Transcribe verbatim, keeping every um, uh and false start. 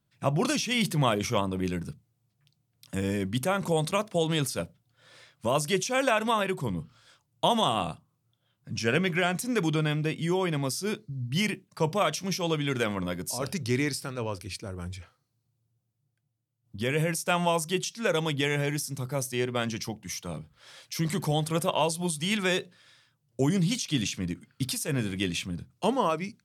Ya burada şey ihtimali şu anda belirdi. Ee, biten kontrat Paul Mills'e. Vazgeçerler mi ayrı konu. Ama Jeremy Grant'in de bu dönemde iyi oynaması bir kapı açmış olabilir Denver Nuggets'a. Artık Gary Harris'ten de vazgeçtiler bence. Gary Harris'ten vazgeçtiler ama Gary Harris'in takas değeri bence çok düştü abi. Çünkü kontratı az buz değil ve oyun hiç gelişmedi. İki senedir gelişmedi. Ama abi